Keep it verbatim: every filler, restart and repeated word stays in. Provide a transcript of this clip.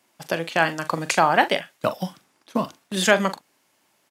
att Ukraina kommer klara det? Ja, tror jag. Du tror att man